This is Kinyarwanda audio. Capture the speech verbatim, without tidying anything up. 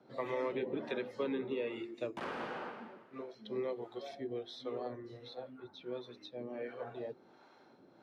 Twamuhamagaye kuri telefone ntiyayitaba, n'ubutumwa bugufi busobanuza ikibazo cyabayeho ntiyatubonye.